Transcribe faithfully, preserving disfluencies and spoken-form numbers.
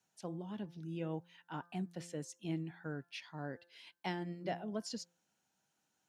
It's a lot of Leo uh, emphasis in her chart. And uh, let's just